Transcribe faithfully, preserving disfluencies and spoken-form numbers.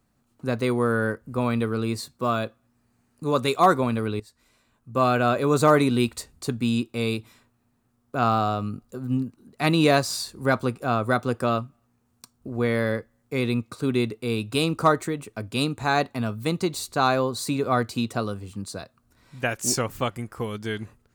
that they were going to release, but well, they are going to release, but uh, it was already leaked to be a um, N E S replica, uh, replica where it included a game cartridge, a gamepad, and a vintage-style C R T television set. That's so fucking cool, dude.